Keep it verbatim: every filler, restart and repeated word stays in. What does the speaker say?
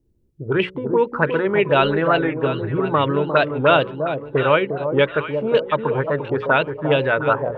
दृष्टि को खतरे में डालने वाले गंभीर मामलों का इलाज स्टेरॉइड या कक्षीय अपघटन के साथ किया जाता है।